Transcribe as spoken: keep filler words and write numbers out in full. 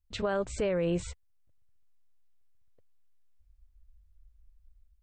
World Series.